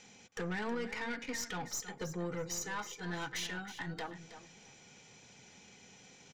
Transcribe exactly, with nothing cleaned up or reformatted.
The railway currently stops at the border of South Lanarkshire and Dublin.